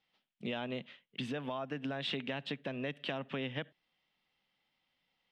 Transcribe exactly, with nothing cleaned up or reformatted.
Yani bize vaat edilen şey gerçekten net kar payı hep